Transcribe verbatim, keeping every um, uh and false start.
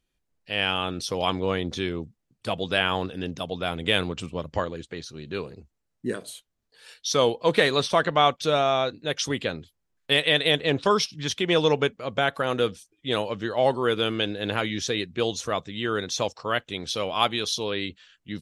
And so I'm going to double down and then double down again, which is what a parlay is basically doing. Yes. So, okay, let's talk about uh, next weekend. And, and, and, and first, just give me a little bit of background of, you know, of your algorithm and, and how you say it builds throughout the year and it's self-correcting. So obviously you've